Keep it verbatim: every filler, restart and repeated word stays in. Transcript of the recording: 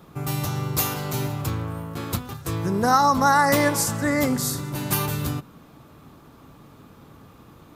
And now my instincts